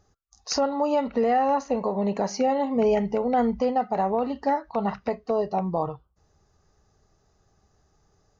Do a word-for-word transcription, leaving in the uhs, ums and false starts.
Son muy empleadas en comunicaciones mediante una antena parabólica con aspecto de tambor.